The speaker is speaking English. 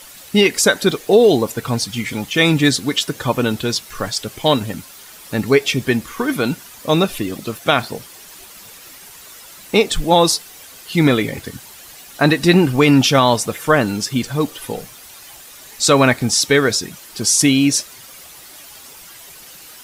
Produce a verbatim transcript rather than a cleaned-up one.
He accepted all of the constitutional changes which the Covenanters pressed upon him, and which had been proven on the field of battle. It was humiliating, and it didn't win Charles the friends he'd hoped for. So when a conspiracy to seize